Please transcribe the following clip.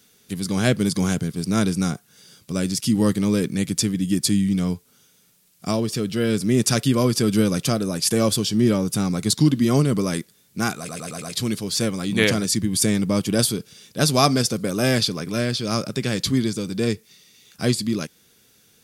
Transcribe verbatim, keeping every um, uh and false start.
If it's gonna happen, it's gonna happen. If it's not, it's not. But like, just keep working. Don't let negativity get to you. You know, I always tell Drez, me and Tykeef always tell Drez, like, try to like stay off social media all the time. Like, it's cool to be on there, but like not like like like like twenty-four seven. Like, you know, yeah. trying to see people saying about you. That's what. That's why I messed up at last year. Like last year, I, I think I had tweeted this the other day. I used to be like,